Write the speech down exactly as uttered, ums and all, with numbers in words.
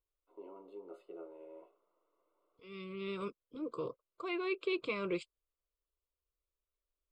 日本人が好きだね。えー、なんか、海外経験ある人